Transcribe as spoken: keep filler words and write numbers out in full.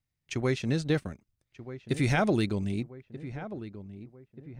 Situation is different. If you have a legal need, if you have a legal need, if you have